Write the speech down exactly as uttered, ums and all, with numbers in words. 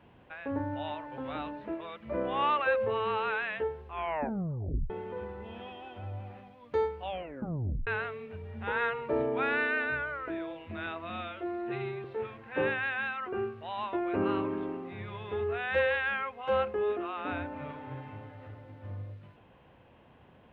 Or who else could qualify? Oh. Oh. And, and swear you'll never cease to care, for without you there, what would I do?